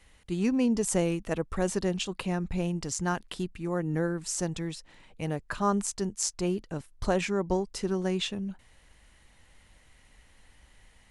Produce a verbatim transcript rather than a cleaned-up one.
Do you mean to say that a presidential campaign does not keep your nerve centers in a constant state of pleasurable titillation?